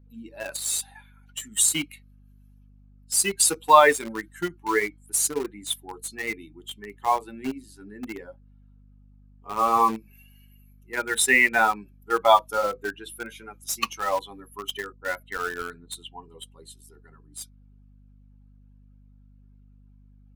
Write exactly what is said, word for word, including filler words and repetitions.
E S, to seek seek supplies and recuperate facilities for its navy, which may cause unease in India. Um, yeah, they're saying um, they're about uh, they're just finishing up the sea trials on their first aircraft carrier, and this is one of those places they're going to resupply.